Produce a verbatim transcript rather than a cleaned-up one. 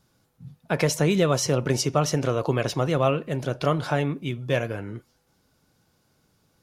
Aquesta illa va ser el principal centre de comerç medieval entre Trondheim i Bergen.